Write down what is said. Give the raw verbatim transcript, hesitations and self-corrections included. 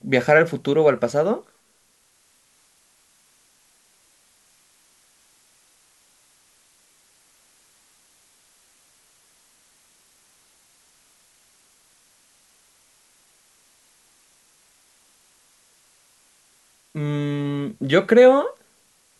¿Viajar al futuro o al pasado? Mm, yo creo.